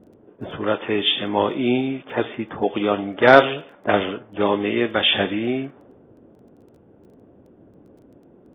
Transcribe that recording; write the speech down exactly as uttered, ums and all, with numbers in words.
به صورت اجتماعی کسی طغیانگر در جامعه بشری